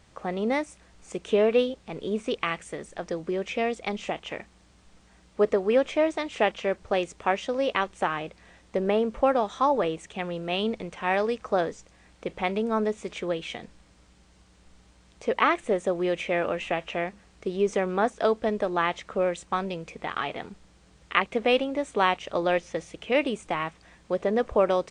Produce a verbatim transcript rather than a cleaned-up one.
cleanliness, security, and easy access of the wheelchairs and stretcher. With the wheelchairs and stretcher placed partially outside, the main portal hallways can remain entirely closed, depending on the situation. To access a wheelchair or stretcher, the user must open the latch corresponding to the item. Activating this latch alerts the security staff within the portal